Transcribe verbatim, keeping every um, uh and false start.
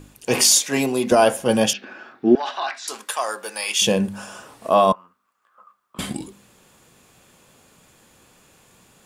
extremely dry finish, lots of carbonation. Um,